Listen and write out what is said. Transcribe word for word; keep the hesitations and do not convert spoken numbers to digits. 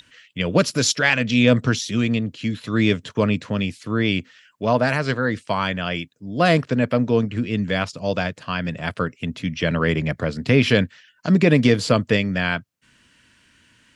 you know, what's the strategy I'm pursuing in Q three of twenty twenty-three? Well, that has a very finite length. And if I'm going to invest all that time and effort into generating a presentation, I'm going to give something that